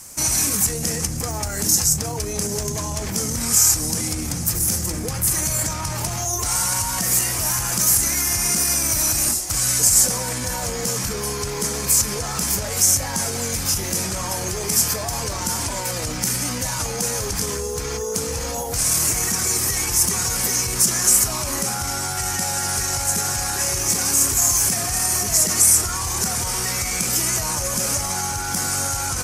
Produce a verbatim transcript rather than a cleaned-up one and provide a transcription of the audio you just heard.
In it burns, just knowing we'll all lose sleep. For once in our whole lives it had to see. So now we'll go to a place that we can always call our home. And now we'll go, and everything's gonna be just alright. Everything's gonna be just okay. Just know that we'll make it out alive.